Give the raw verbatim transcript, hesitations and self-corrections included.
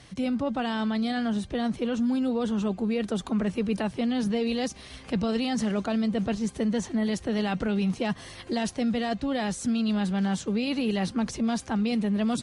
Tiempo para mañana nos esperan cielos muy nubosos o cubiertos con precipitaciones débiles que podrían ser localmente persistentes en el este de la provincia. Las temperaturas mínimas van a subir y las máximas también. Tendremos